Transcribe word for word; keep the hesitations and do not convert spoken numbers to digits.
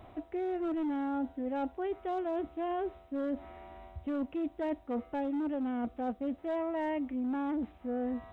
Que Maranatha, poito la chasse, Chouquita, copaille Maranatha, fait faire la grimace.